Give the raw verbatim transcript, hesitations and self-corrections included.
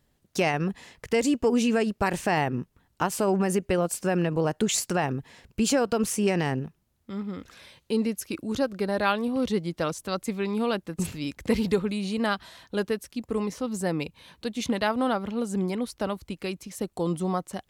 Těm, kteří používají parfém a jsou mezi pilotstvem nebo letušstvem, píše o tom C N N. Mm-hmm. Indický úřad generálního ředitelstva civilního letectví, který dohlíží na letecký průmysl v zemi, totiž nedávno navrhl změnu stanov týkajících se konzumace